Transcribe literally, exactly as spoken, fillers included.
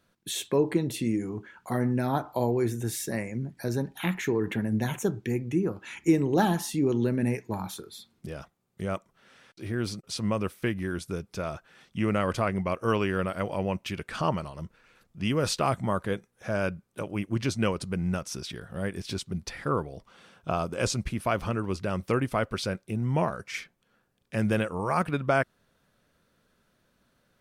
spoken to you are not always the same as an actual return. And that's a big deal unless you eliminate losses. Yeah. Yep. Here's some other figures that uh, you and I were talking about earlier, and I, I want you to comment on them. The U S stock market had, uh, we, we just know it's been nuts this year, right? It's just been terrible. Uh, the S and P five hundred was down thirty-five percent in March, and then it rocketed back